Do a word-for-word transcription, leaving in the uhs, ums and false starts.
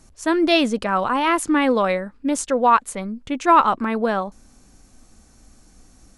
Some days ago, I asked my lawyer, Mister Watson, to draw up my will.